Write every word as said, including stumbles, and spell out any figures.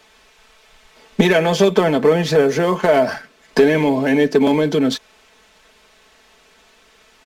Mira, nosotros en la provincia de La Rioja tenemos en este momento una